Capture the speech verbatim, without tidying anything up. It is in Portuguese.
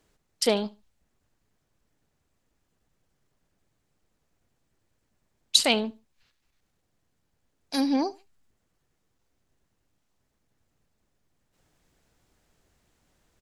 Sim, sim. Uhum.